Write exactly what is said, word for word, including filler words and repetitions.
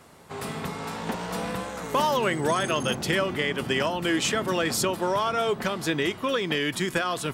Following right on the tailgate of the all-new Chevrolet Silverado comes an equally new two thousand